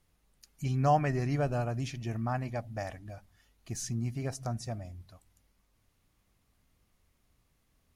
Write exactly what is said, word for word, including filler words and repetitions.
Il nome deriva dalla radice germanica "berga", che significa stanziamento.